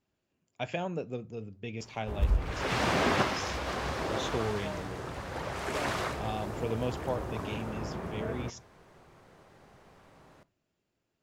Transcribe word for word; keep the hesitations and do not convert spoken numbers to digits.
I found that the, the, the biggest highlight of this game is the story and the lore. Um, for the most part, the game is very